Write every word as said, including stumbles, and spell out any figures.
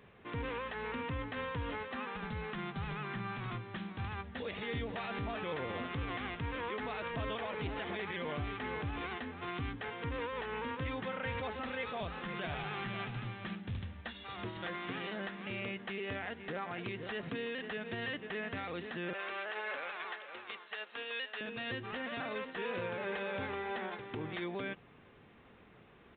ويحيي يوفا اسبانو يوفا اسبانو الارتيست حبيبي يوفا الريكوس الريكوس مسني دي عدع يستفيد مدنا وسع يستفيد مدنا وسع ولي وين